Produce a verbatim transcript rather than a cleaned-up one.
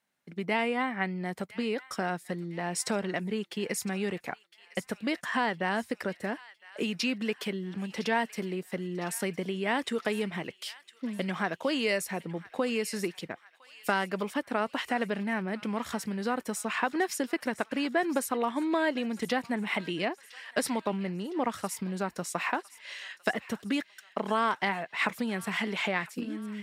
البداية عن تطبيق في الستور الأمريكي اسمه يوريكا. التطبيق هذا فكرته يجيب لك المنتجات اللي في الصيدليات ويقيمها لك إنه هذا كويس هذا مو كويس وزي كذا. فقبل فترة طحت على برنامج مرخص من وزارة الصحة بنفس الفكرة تقريبا، بس اللهم لمنتجاتنا المحلية، اسمه طمني، مرخص من وزارة الصحة. فالتطبيق رائع، حرفيا سهل لي حياتي.